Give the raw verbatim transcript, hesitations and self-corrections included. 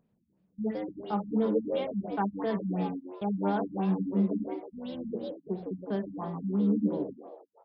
The population faster than ever and we we need to focus on renewable.